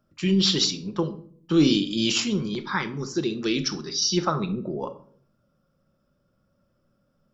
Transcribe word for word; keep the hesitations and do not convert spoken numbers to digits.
军事行动对以逊尼派穆斯林为主的西方邻国